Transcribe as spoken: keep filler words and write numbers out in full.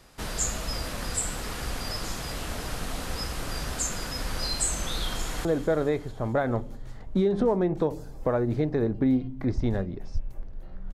del P R D Jesús Zambrano y en su momento por la dirigente del P R I, Cristina Díaz.